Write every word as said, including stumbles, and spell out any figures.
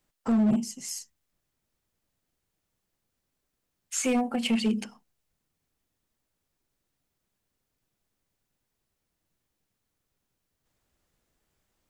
con meses. Sí, un cachorrito.